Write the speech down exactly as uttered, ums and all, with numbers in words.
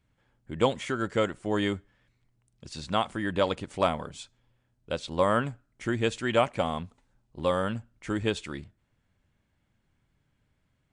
who don't sugarcoat it for you. This is not for your delicate flowers. That's learn true history dot com. Learn True History.